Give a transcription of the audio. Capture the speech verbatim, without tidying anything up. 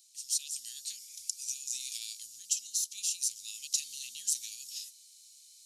From South America, though the uh, original species of llama ten million years ago